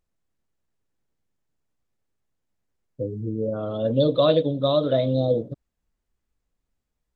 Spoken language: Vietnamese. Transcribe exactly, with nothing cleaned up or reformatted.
Thì, ờ, nếu có chứ cũng có, tôi đang ờ,